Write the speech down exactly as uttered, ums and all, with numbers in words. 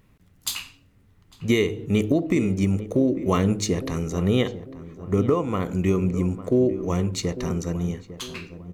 Je, ni upi mji mkuu wa nchi ya Tanzania? Dodoma ndio mji mkuu wa nchi ya Tanzania.